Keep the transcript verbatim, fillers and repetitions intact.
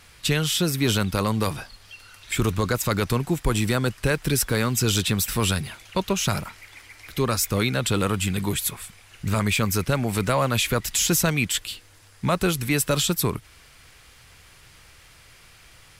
cięższe zwierzęta lądowe. Wśród bogactwa gatunków podziwiamy te tryskające życiem stworzenia. Oto szara, która stoi na czele rodziny guźców. Dwa miesiące temu wydała na świat trzy samiczki. Ma też dwie starsze córki.